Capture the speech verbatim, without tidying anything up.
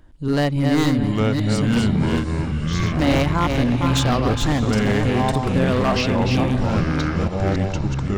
Let him in. Let him in. Mayhappen he shall repent that he took their love in vain.